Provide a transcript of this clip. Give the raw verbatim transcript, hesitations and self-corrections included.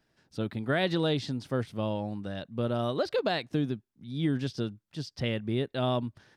So congratulations, first of all, on that. But uh, let's go back through the year just a just a tad bit. Um,